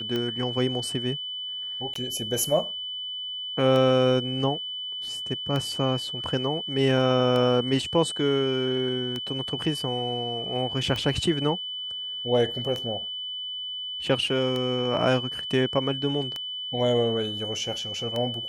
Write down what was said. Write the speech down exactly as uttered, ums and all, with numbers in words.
de lui envoyer mon C V. Ok, c'est Besma? Euh, non, c'était pas ça son prénom, mais, euh, mais je pense que ton entreprise est en, en recherche active, non? Ouais, complètement. Cherche euh, à recruter pas mal de monde. Ouais, ouais, ouais, il recherche, il recherche vraiment beaucoup.